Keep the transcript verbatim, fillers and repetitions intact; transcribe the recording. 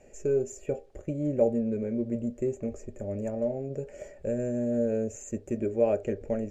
surpris lors d'une de mes mobilités, donc c'était en Irlande, euh, c'était de voir à quel point les